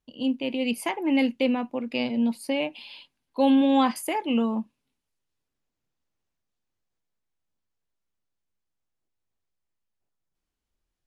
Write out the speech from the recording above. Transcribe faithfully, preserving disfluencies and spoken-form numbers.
interiorizarme en el tema porque no sé cómo hacerlo.